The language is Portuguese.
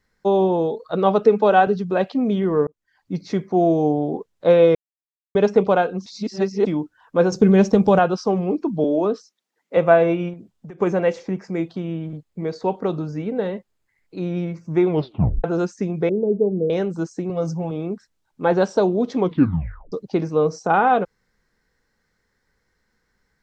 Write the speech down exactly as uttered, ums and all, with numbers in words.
a nova temporada de Black Mirror. E, tipo, é, primeiras temporadas, não sei se você viu, mas as primeiras temporadas são muito boas. É, vai, depois a Netflix meio que começou a produzir, né? E veio umas temporadas, assim, bem mais ou menos, assim, umas ruins. Mas essa última que, que eles lançaram,